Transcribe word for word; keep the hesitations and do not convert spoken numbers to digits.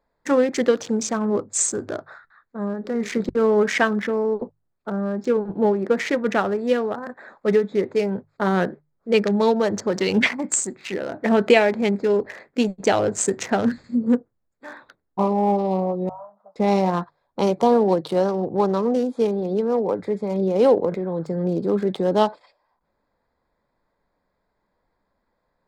是我一直都挺想裸辞的，嗯，但是就上周，呃，就某一个睡不着的夜晚，我就决定，呃，那个 moment 我就应该辞职了，然后第二天就递交了辞呈。哦，原来是这样。哎，但是我觉得我我能理解你，因为我之前也有过这种经历，就是觉得